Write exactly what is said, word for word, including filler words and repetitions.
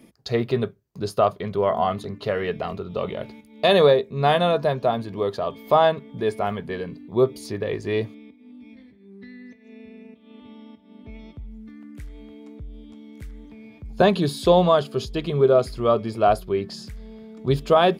taking the, the stuff into our arms and carry it down to the dog yard. Anyway, nine out of ten times it works out fine. This time it didn't. Whoopsie daisy. Thank you so much for sticking with us throughout these last weeks. We've tried